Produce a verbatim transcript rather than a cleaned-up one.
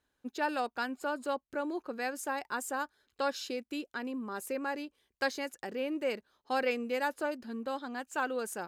हांगच्या लोकांचो जो प्रमुख वेवसाय आसा तो शेती आनी मासेमारी तशेंच रेंदेर हो रेंदेराचोय धंदो हांगा चालू आसा.